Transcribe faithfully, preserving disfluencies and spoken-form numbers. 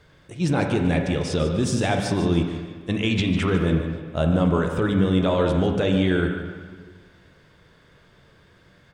He's not getting that deal. So this is absolutely an agent-driven uh, number at thirty million dollars multi-year.